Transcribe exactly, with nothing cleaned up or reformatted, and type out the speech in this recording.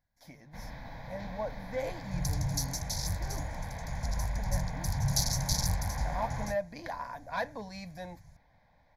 kids and what they even do too. How can that be? How can that be? I, I believed in